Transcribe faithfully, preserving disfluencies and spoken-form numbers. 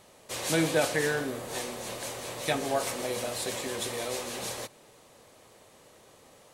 moved up here and, and come to work for me about six years ago. And